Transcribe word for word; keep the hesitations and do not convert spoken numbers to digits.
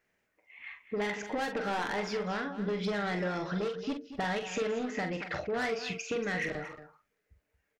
La Squadra Azzurra devient alors l'équipe par excellence avec trois succès majeurs.